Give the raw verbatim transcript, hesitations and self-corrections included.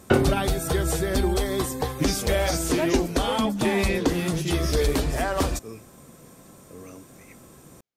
Pra esquecer o ex, esquece o mal que ele te fez.